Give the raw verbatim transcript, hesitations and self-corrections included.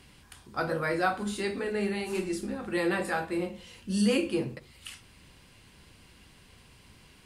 Otherwise आप उस shape में नहीं रहेंगे जिसमें आप रहना चाहते हैं। लेकिन